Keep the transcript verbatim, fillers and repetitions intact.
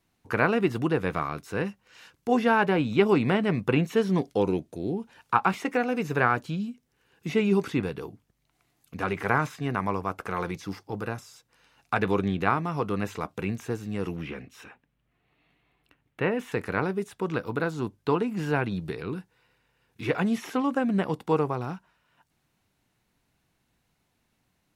Kralevic bude ve válce, požádají jeho jménem princeznu o ruku a až se Kralevic vrátí, že ji ho přivedou. Dali krásně namalovat Kralevicův obraz a dvorní dáma ho donesla princezně Růžence. Té se Kralevic podle obrazu tolik zalíbil, že ani slovem neodporovala